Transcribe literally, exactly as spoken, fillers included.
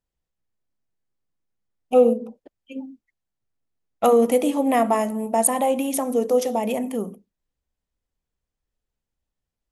Ừ. Ừ, thế thì hôm nào bà bà ra đây đi xong rồi tôi cho bà đi ăn thử.